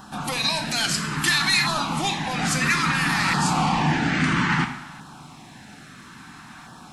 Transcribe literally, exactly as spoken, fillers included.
Pelotas, que viva el fútbol, señores.